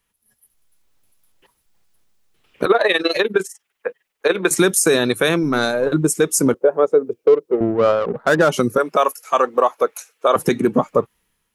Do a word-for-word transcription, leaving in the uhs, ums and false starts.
لا يعني البس البس لبس يعني فاهم، آه، البس لبس مرتاح مثلا، البس شورت و- وحاجه عشان فاهم تعرف تتحرك براحتك، تعرف تجري براحتك.